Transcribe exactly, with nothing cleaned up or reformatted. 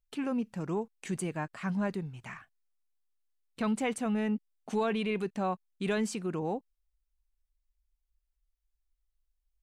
킬로미터로 규제가 강화됩니다. 경찰청은 구월 일일부터 이런 식으로